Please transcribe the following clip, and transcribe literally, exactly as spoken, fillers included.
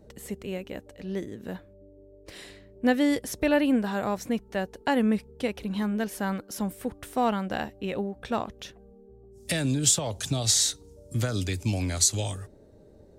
sitt eget liv. När vi spelar in det här avsnittet är det mycket kring händelsen som fortfarande är oklart. Ännu saknas väldigt många svar.